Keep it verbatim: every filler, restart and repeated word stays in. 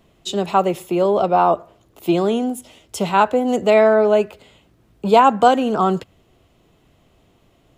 of how they feel about feelings to happen, they're like, yeah, butting on